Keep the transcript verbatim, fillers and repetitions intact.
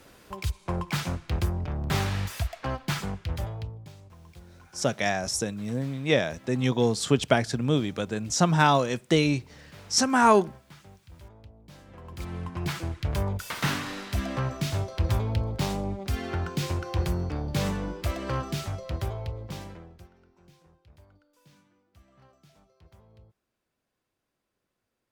suck ass, then you, yeah, then you'll go switch back to the movie. But then somehow, if they somehow